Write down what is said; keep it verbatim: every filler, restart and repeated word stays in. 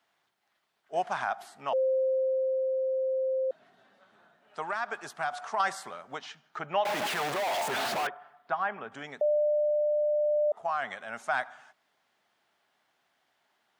Or perhaps not. The rabbit is perhaps Chrysler, which could not be killed off. It's like Daimler doing it, acquiring it, and in fact,